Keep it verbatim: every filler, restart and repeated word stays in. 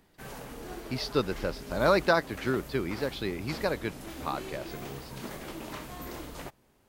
He stood the test of time. I like Doctor Drew too. He's actually he's got a good podcast that we listen to.